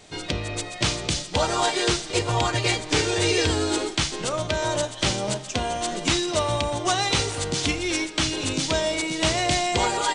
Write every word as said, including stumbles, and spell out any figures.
What do I do if I want to get through to you? No matter how I try, you always keep me waiting. What do I